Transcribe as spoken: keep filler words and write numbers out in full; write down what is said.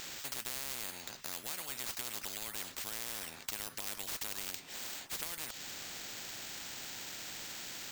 today, and uh, why don't we just go to the Lord in prayer and get our Bible study started.